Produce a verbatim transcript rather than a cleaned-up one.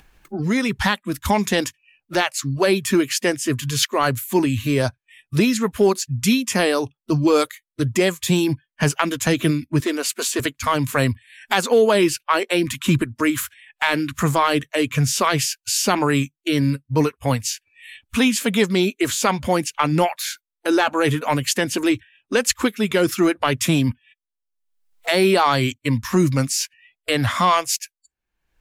really packed with content that's way too extensive to describe fully here. These reports detail the work the dev team has undertaken within a specific time frame. As always, I aim to keep it brief and provide a concise summary in bullet points. Please forgive me if some points are not elaborated on extensively. Let's quickly go through it by team. A I improvements, enhanced